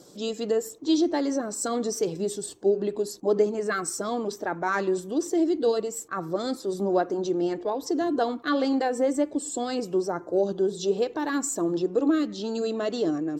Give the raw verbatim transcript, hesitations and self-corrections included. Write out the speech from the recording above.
dívidas, digitalização de serviços públicos, modernização nos trabalhos dos servidores, avanços no atendimento ao cidadão, além das execuções dos acordos de reparação de Brumadinho e Mariana.